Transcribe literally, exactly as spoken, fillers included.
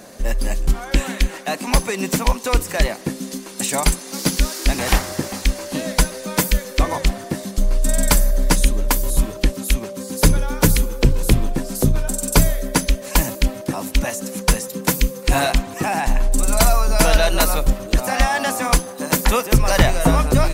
Ja, kom op in het zo om tot kan ja. Zo. Dank je. Dank op. Of best, of best. Ha ha. Wat was dat? Wat was dat? Wat was dat? Tot kan ja.